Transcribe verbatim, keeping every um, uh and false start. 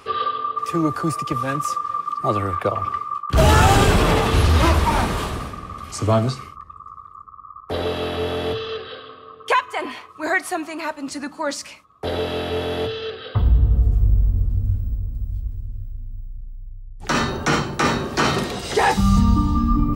Two acoustic events. Mother of God. Survivors? Captain! We heard something happened to the Kursk. Yes!